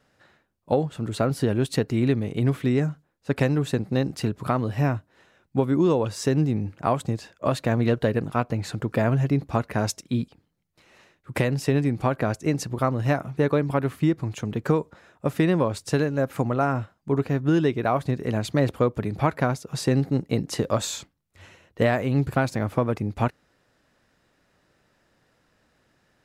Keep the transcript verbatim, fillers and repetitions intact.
Og som du samtidig har lyst til at dele med endnu flere, så kan du sende den ind til programmet her, hvor vi udover at sende dine afsnit, også gerne vil hjælpe dig i den retning, som du gerne vil have din podcast i. Du kan sende din podcast ind til programmet her ved at gå ind på radio fire punktum d k og finde vores Talentlab-formular, hvor du kan vedlægge et afsnit eller en smagsprøve på din podcast og sende den ind til os. Der er ingen begrænsninger for, hvad din podcast